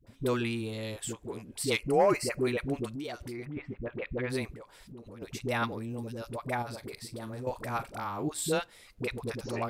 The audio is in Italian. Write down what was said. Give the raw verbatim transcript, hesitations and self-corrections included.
e su, sia i tuoi sia quelli appunto di altri registi, perché per esempio dunque noi citiamo il nome della tua casa che si chiama Evoca Art House, che potete trovare